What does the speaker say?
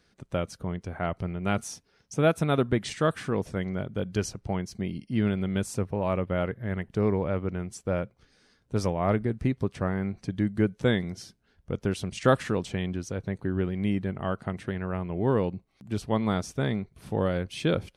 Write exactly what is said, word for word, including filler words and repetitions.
that that's going to happen. And that's so that's another big structural thing that, that disappoints me, even in the midst of a lot of ad- anecdotal evidence that there's a lot of good people trying to do good things. But there's some structural changes I think we really need in our country and around the world. Just one last thing before I shift.